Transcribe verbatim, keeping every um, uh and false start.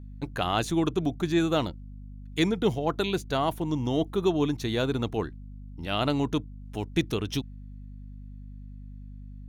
കാശ് കൊടുത്ത് ബുക്ക് ചെയ്തതാണ്, എന്നിട്ടും ഹോട്ടലിലെ സ്റ്റാഫ് ഒന്ന് നോക്കുക പോലും ചെയ്യാതിരുന്നപ്പോൾ ഞാനങ്ങോട്ട് പൊട്ടിത്തെറിച്ചു.